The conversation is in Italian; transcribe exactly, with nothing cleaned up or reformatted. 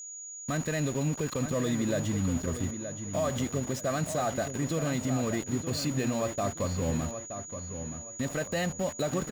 mantenendo comunque il controllo di villaggi limitrofi. Oggi, con questa avanzata, ritornano i timori di un possibile nuovo attacco a Goma. Nel frattempo, la Corte